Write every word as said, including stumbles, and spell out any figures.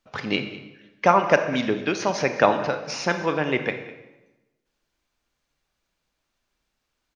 Priné, quarante-quatre mille deux cent cinquante Saint-Brevin-les-Pins.